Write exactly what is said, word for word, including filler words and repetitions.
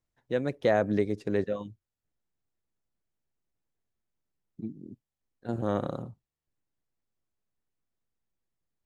या मैं कैब लेके चले जाऊं? हम्म, हाँ।